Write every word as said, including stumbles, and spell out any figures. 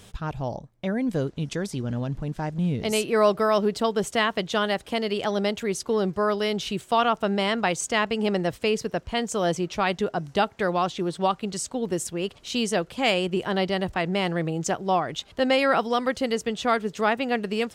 pothole. Erin Vogt, New Jersey one oh one point five News. An eight-year-old girl who told the staff at John F. Kennedy Elementary School in Berlin she fought off a man by stabbing him in the face with a pencil as he tried to abduct her while she was walking to school this week. She's okay. The unidentified man remains at large. The mayor of Lumberton has been charged with driving under the influence